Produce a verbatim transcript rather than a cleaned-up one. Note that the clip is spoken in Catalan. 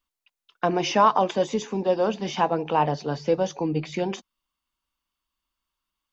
Amb això, els socis fundadors deixaven clares les seves conviccions.